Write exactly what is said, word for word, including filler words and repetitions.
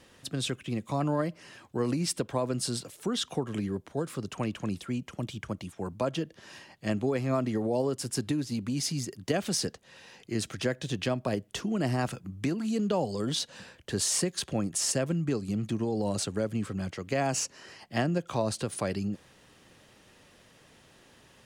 Minister Katrina Conroy released the province's first quarterly report for the twenty twenty-three twenty twenty-four budget. And boy, hang on to your wallets, it's a doozy. B C's deficit is projected to jump by two point five billion dollars to six point seven billion dollars due to a loss of revenue from natural gas and the cost of fighting